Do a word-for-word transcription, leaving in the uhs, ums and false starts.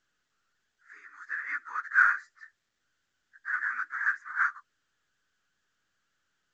في مخترعين بودكاست. أنا محمد بحارس معاكم.